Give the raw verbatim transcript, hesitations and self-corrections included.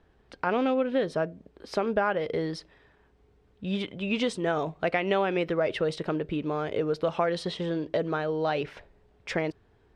I don't know what it is. I something about it is you you just know. Like, I know I made the right choice to come to Piedmont. It was the hardest decision in my life. Trans